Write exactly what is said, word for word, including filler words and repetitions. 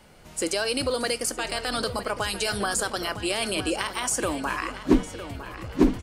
Sejauh ini belum ada kesepakatan untuk memperpanjang masa pengabdiannya di A S Roma.